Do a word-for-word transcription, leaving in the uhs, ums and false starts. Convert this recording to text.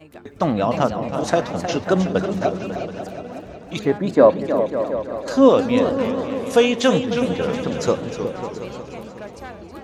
动摇它独裁统治根本的一些比较侧面、非政治性的政策。